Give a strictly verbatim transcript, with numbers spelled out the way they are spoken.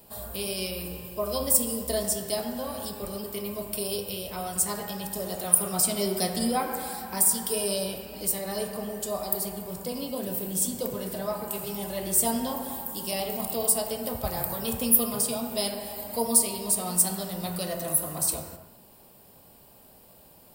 eh, por dónde seguir transitando y por dónde tenemos que eh, avanzar en esto de la transformación educativa. Así que les agradezco mucho a los equipos técnicos, los felicito por el trabajo que vienen realizando y quedaremos todos atentos para con esta información ver cómo seguimos avanzando en el marco de la transformación.